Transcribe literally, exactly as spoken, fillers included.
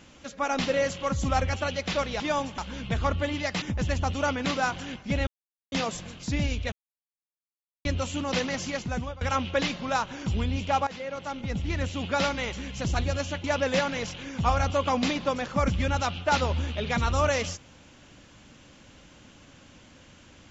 Es para Andrés por su larga trayectoria. Mejor peli de ac- es de estatura menuda. Tiene años, sí, que quinientos uno de Messi es la nueva gran película. Willy Caballero también tiene sus galones. Se salió de Sequía de Leones. Ahora toca un mito, mejor guión adaptado. El ganador es...